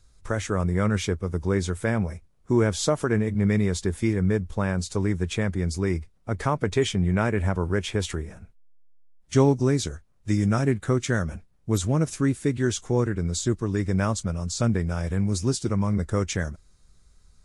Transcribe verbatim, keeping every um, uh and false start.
Pressure on the ownership of the Glazer family, who have suffered an ignominious defeat amid plans to leave the Champions League, a competition United have a rich history in. Joel Glazer, the United co-chairman, was one of three figures quoted in the Super League announcement on Sunday night and was listed among the co-chairmen.